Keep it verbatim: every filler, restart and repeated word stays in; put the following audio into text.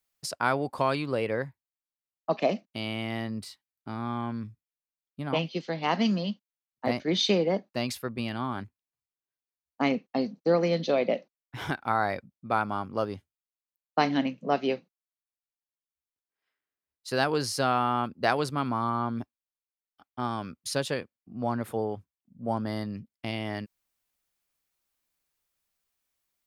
S I will call you later Okay. and, um, you know Thank you for having me. I tha appreciate it. thanks for being on. I I thoroughly enjoyed it. Alright. Bye, mom. Love you. Bye, honey. Love you. So that was, um that was my mom. Um, such a wonderful woman, and